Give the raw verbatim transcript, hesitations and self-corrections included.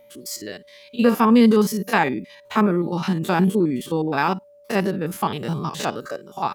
主持人。一个方面就是在于他们如果很专注于说我要在这边放一个很好笑的梗的话，